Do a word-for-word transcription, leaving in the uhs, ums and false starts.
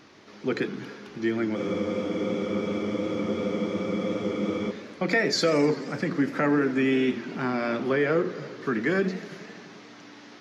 look at dealing with. Okay, so I think we've covered the uh, layout pretty good.